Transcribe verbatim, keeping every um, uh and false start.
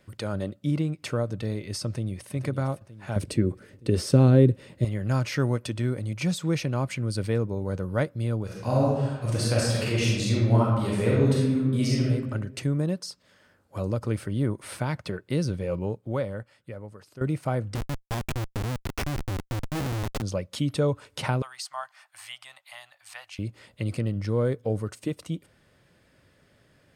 We're done. And eating throughout the day is something you think about, have to decide, and you're not sure what to do, and you just wish an option was available where the right meal with all of the specifications you want be available to you, easy to make under two minutes. Well, luckily for you, Factor is available where you have over thirty-five different options like keto, calorie smart, vegan, and veggie, and you can enjoy over fifty